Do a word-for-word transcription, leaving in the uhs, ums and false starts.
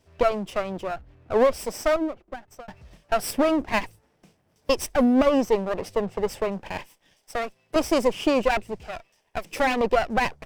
game changer. Arista so much better. Our swing path, it's amazing what it's done for the swing path. So this is a huge advocate of trying to get that